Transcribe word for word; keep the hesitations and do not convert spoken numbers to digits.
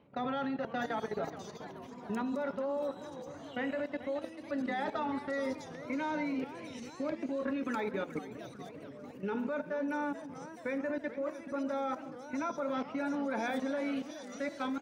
कमरा नहीं दिता जाएगा। नंबर दो, पिंड विच कोई पंचायत आउण से इन्हां दी कोई वोट नहीं बनाई जाती। नंबर तीन, पिंड विच कोई बंदा इन्हां प्रवासियों नूं रिहाइश लई ते कम